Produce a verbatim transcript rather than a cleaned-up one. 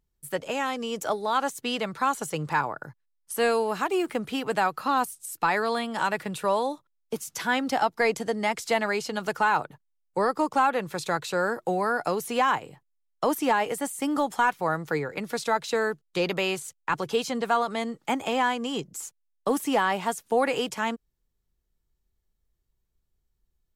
that A I needs a lot of speed and processing power. So how do you compete without costs spiraling out of control? It's time to upgrade to the next generation of the cloud, Oracle Cloud Infrastructure, or O C I. O C I is a single platform for your infrastructure, database, application development, and A I needs. O C I has four to eight times